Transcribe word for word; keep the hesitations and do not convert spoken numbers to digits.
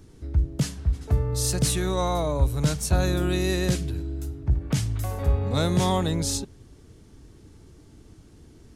Set you off and I tell you read my mornings.